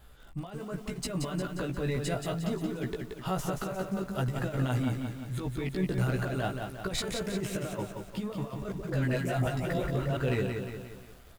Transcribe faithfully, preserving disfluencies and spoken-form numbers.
मालमत्तेच्या मानक कल्पनेच्या अगदी उलट हा सकारात्मक अधिकार नाही, जो पेटंट धारकाला कशाचा तरी सराव किंवा वापर करण्याचा अधिकार प्रदान करेल.